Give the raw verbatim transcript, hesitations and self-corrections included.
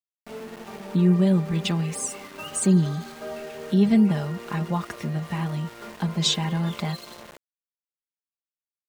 You will rejoice, singing, even though I walk through the valley of the shadow of death,